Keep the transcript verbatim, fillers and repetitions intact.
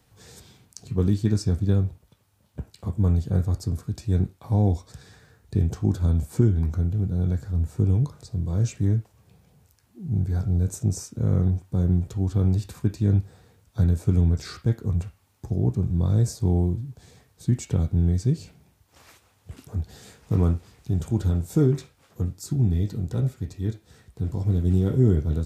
Ich überlege jedes Jahr wieder, ob man nicht einfach zum Frittieren auch den Truthahn füllen könnte mit einer leckeren Füllung. Zum Beispiel, wir hatten letztens äh, beim Truthahn nicht frittieren eine Füllung mit Speck und Brot und Mais, so südstaatenmäßig. Und wenn man den Truthahn füllt und zunäht und dann frittiert, dann braucht man ja weniger Öl, weil das